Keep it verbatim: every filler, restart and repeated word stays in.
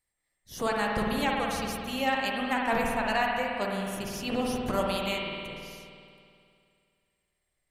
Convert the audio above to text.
Su anatomía consistía en una cabeza grande con incisivos prominentes.